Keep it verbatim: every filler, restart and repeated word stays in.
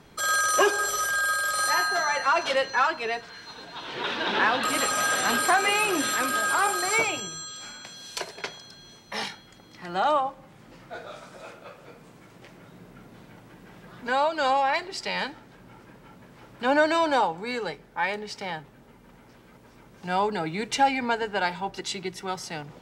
That's all right. I'll get it. I'll get it. I'll get it. I'm coming. I'm coming. Hello? No, no, I understand. No, no, no, no, really. I understand. No, no, you tell your mother that I hope that she gets well soon.